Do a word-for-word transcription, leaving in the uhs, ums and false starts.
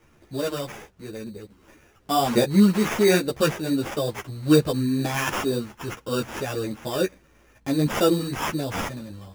What else do they do? Um, yeah. You just hear the person in the stall rip a massive, just earth-shattering fart, and then suddenly you smell cinnamon roll.